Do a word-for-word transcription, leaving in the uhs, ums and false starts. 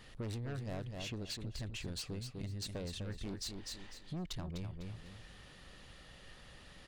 Raising her head, she looks contemptuously in his face and repeats, "You tell me."